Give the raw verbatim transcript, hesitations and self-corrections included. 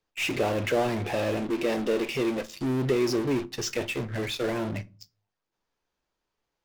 She got a drawing pad and began dedicating a few days a week to sketching her surroundings.